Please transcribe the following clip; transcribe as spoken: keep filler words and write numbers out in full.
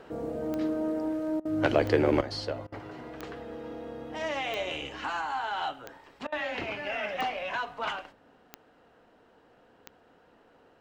I'd like to know myself. Hey, Hub! Hey, hey, hey, how about...